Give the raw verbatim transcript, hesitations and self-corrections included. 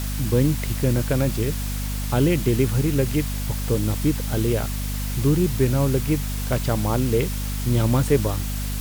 ᱵᱟᱹᱧ ᱴᱷᱤᱠᱟᱹᱱ ᱟᱠᱟᱱᱟ ᱡᱮ ᱟᱞᱮ ᱰᱮᱞᱤᱵᱷᱟᱨᱤ ᱞᱟᱹᱜᱤᱫ ᱚᱠᱛᱚ ᱱᱟᱹᱯᱤᱛ ᱟᱞᱮᱭᱟᱜ ᱫᱩᱨᱤᱵ ᱵᱮᱱᱟᱣ ᱞᱟᱹᱜᱤᱫ ᱠᱟᱸᱪᱟ ᱢᱟᱞ ᱞᱮ ᱧᱟᱢᱟ ᱥᱮ ᱵᱟᱝ ᱾